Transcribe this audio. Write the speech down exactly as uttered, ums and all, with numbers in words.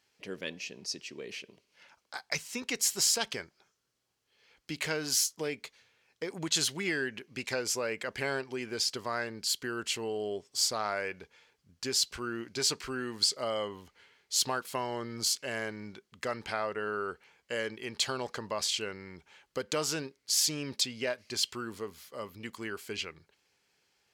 intervention situation? I think it's the second. Because, like, it, which is weird because, like, apparently this divine spiritual side disprove, disapproves of smartphones and gunpowder and internal combustion, but doesn't seem to yet disprove of, of nuclear fission.